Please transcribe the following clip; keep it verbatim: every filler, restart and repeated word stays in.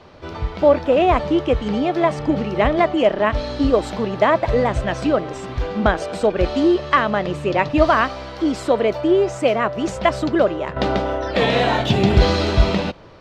Porque he aquí que tinieblas cubrirán la tierra y oscuridad las naciones, mas sobre ti amanecerá Jehová, y sobre ti será vista su gloria. He aquí